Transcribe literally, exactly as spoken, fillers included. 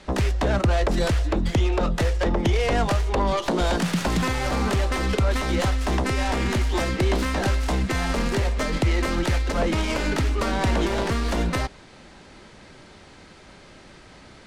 Это ради любви, но это невозможно. Нет строчки от тебя, не словечко от тебя. Не поверил я твоим признаниям.